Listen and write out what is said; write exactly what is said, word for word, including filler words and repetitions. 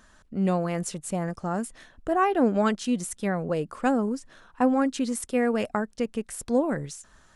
"No," answered Santa Claus, "but I don't want you to scare away crows. I want you to scare away Arctic explorers."